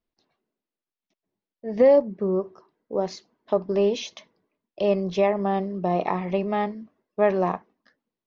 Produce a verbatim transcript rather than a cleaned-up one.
The book was published in German by Ahriman Verlag.